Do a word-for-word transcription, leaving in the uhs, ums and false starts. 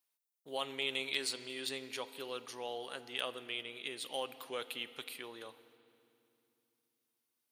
One meaning is amusing, jocular, droll, and the other meaning is odd, quirky, peculiar.